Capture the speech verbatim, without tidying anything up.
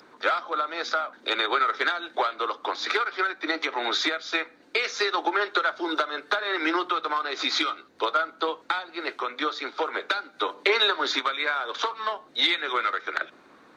Debajo de la mesa, en el gobierno regional, cuando los consejeros regionales tenían que pronunciarse, ese documento era fundamental en el minuto de tomar una decisión. Por lo tanto, alguien escondió ese informe tanto en la Municipalidad de Osorno y en el gobierno regional.